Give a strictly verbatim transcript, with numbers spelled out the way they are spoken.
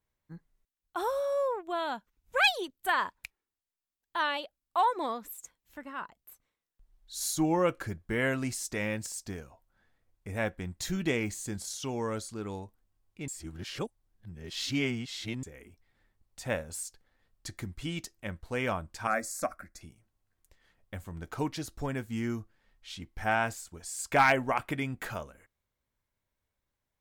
Oh, uh, right! I almost forgot. Sora could barely stand still. It had been two days since Sora's little test to compete and play on Ty's soccer team. And from the coach's point of view, she passed with skyrocketing color.